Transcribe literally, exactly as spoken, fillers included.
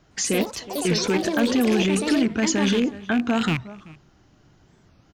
accepte et souhaite interroger tous les passagers un par un.